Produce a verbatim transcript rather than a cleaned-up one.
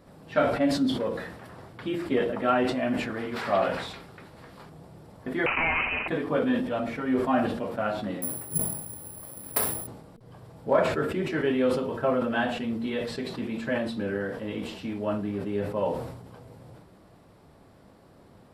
Chuck Penson's book, Heathkit, A Guide to Amateur Radio Products. If you're at equipment, I'm sure you'll find this book fascinating. Watch for future videos that will cover the matching D X sixty V transmitter and H G one B V F O.